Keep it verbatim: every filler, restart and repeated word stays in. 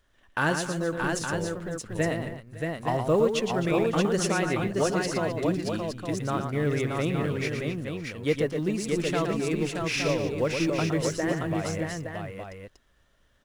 As from their principle, then, then, although it should remain undecided what is called duty is not merely a vain notion, yet at least we shall be able to show what we understand by it.